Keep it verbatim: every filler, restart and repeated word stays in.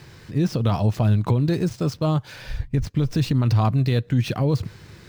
ist oder auffallen konnte, ist, dass wir jetzt plötzlich jemand haben, der durchaus